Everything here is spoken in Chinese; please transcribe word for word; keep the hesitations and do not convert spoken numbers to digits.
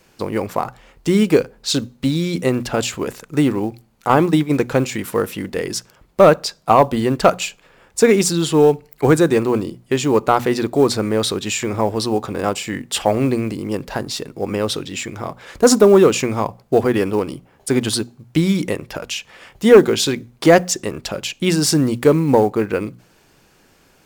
种用法。第一个是 be in touch with， 例如 I'm leaving the country for a few days, but I'll be in touch。这个意思是说，我会再联络你。也许我搭飞机的过程没有手机讯号，或是我可能要去丛林里面探险，我没有手机讯号。但是等我有讯号，我会联络你。这个就是 be in touch。第二个是 get in touch， 意思是你跟某个人